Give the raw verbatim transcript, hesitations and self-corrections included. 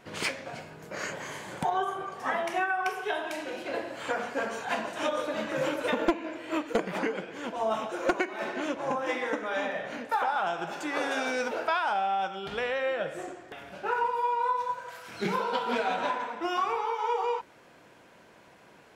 Oh, I knew I was coming. I totally knew it was coming. Oh, oh, oh, I hear my head. Father to the fatherless.